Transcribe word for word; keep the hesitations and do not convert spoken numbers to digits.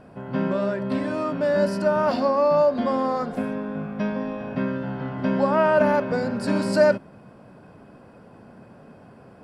But you missed a whole month. What happened to September?